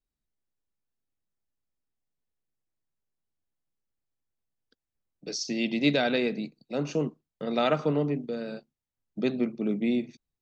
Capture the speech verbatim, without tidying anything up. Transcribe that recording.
بس دي جديدة عليا دي لانشون. انا اللي اعرفه ان هو بيبقى بيض بالبلو بيف